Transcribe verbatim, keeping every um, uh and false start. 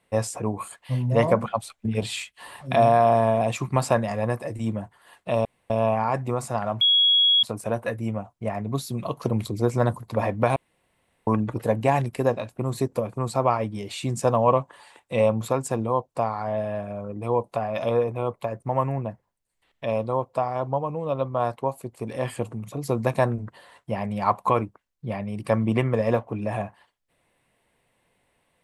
هي الصاروخ اللي هي كانت الله. ب خمسة وعشرين قرش. الله. آه، اشوف مثلا اعلانات قديمه، آه، اعدي مثلا على مسلسلات قديمه. يعني بص، من اكتر المسلسلات اللي انا كنت بحبها واللي بترجعني كده ل ألفين وستة و2007، يجي عشرين سنه ورا، آه، مسلسل اللي هو بتاع آه، اللي هو بتاع آه، اللي هو بتاعت ماما نونا. آه، اللي هو بتاع ماما نونا لما توفت في الاخر. المسلسل ده كان يعني عبقري، يعني كان بيلم العيله كلها.